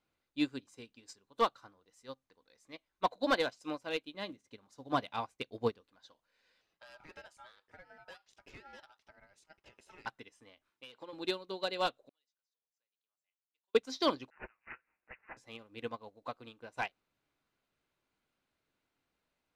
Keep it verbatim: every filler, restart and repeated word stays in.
いうふうに請求することは可能ですよってことですね。まあ、ここまでは質問されていないんですけども、そこまで合わせて覚えておきましょう。あってですね、えー、この無料の動画ではここまでしか個別指導の受講専用のメルマガをご確認ください。